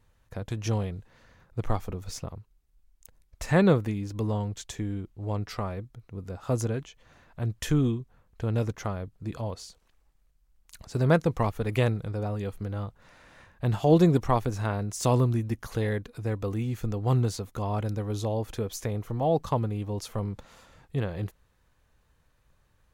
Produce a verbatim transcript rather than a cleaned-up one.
okay, to join the Prophet of Islam. Ten of these belonged to one tribe, with the Khazraj, and two to another tribe, the Aus. So they met the Prophet again in the valley of Mina, and holding the Prophet's hand, solemnly declared their belief in the oneness of God and their resolve to abstain from all common evils, from, you know, in